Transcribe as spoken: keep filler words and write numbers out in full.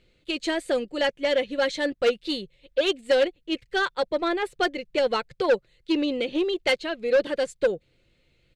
पालिकेच्या संकुलातल्या रहिवाशांपैकी एक जण इतका अपमानास्पदरीत्या वागतो की मी नेहमी त्याच्या विरोधात असतो.